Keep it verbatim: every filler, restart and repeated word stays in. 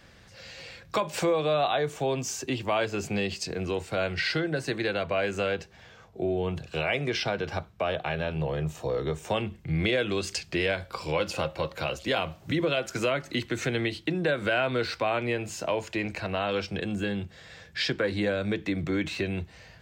Kopfhörer, iPhones, ich weiß es nicht. Insofern schön, dass ihr wieder dabei seid und reingeschaltet habt bei einer neuen Folge von Mehr Lust, der Kreuzfahrt-Podcast. Ja, wie bereits gesagt, ich befinde mich in der Wärme Spaniens auf den Kanarischen Inseln, schipper hier mit dem Bötchen